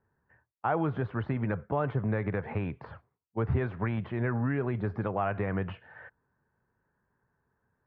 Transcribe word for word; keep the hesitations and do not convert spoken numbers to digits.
I was just receiving a bunch of negative hate with his reach, and it really just did a lot of damage.